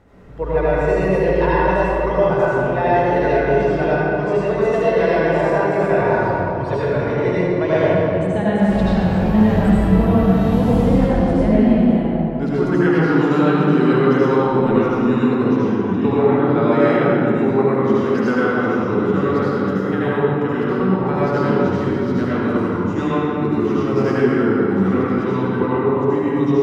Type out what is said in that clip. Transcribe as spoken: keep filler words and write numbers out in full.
por la presencia de altas rojas similares de la península, consecuencia de la amenaza de Sagrada. No se permite, vaya. Después de que hace dos años yo había estado con menos niños con los escultores, la ley, y hubo una resolución externa de los profesores en el extranjero que prestó importancia a los siguientes cambios de función, de una serie de